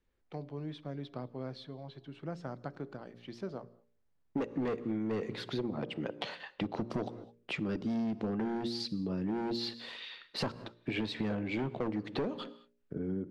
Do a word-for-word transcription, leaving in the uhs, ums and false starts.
Ton bonus, malus par rapport à l'assurance et tout cela, ça impacte le tarif. Tu sais ça? Mais, mais, mais excusez-moi, Ajmal. Du coup, pour, tu m'as dit bonus, malus. Certes, je suis un jeune conducteur. Euh,